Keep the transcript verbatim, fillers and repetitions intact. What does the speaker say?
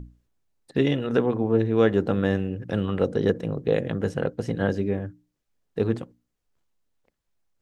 Sí, no te preocupes, igual yo también en un rato ya tengo que empezar a cocinar, así que te escucho.